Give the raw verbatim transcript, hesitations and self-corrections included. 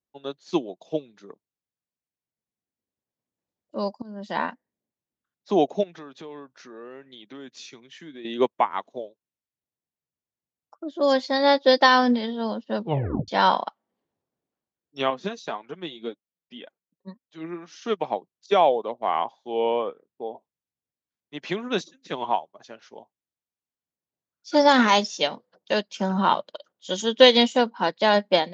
中的自我控制。自我控制啥？自我控制就是指你对情绪的一个把控。可是我现在最大问题是我睡不着觉啊。你要先想这么一个点，嗯，就是睡不好觉的话和不，你平时的心情好吗？先说。现在还行，就挺好的，只是最近睡不好觉，变得